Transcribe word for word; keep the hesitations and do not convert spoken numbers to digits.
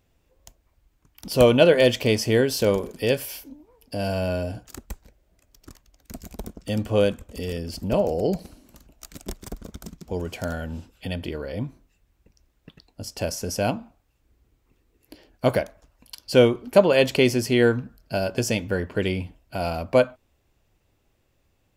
So another edge case here. So if uh, input is null, we'll return an empty array. Let's test this out. Okay, so a couple of edge cases here. Uh, this ain't very pretty, uh, but